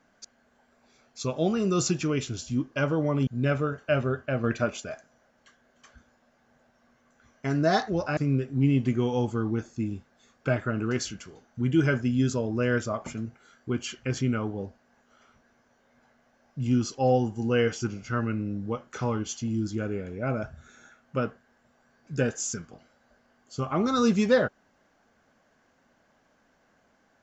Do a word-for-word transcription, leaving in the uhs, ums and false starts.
So only in those situations do you ever want to never, ever, ever touch that. And that will I think that we need to go over with the background eraser tool. We do have the use all layers option, which, as you know, will use all of the layers to determine what colors to use, yada, yada, yada. But that's simple. So I'm going to leave you there.